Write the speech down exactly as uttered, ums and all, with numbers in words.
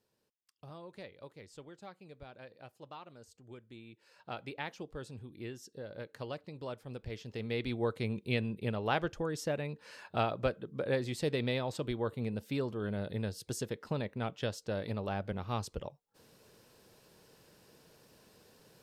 Oh, okay. Okay. So we're talking about a, a phlebotomist would be uh, the actual person who is uh, collecting blood from the patient. They may be working in, in a laboratory setting, uh, but but as you say, they may also be working in the field or in a in a specific clinic, not just uh, in a lab in a hospital.